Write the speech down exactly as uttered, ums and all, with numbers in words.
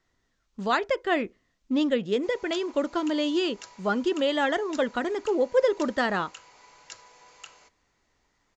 வாழ்த்துக்கள்! நீங்கள் எந்த பிணையும் கொடுக்காமலேயே வங்கி மேலாளர் உங்கள் கடனுக்கு ஒப்புதல் கொடுத்தாரா?